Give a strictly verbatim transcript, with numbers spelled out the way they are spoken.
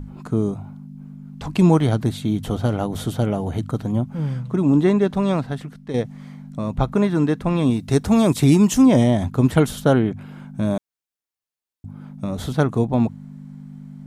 그 토끼몰이 하듯이 조사를 하고 수사를 하고 했거든요. 음. 그리고 문재인 대통령은 사실 그때 어, 박근혜 전 대통령이 대통령 재임 중에 검찰 수사를 어, 어, 수사를 거부하면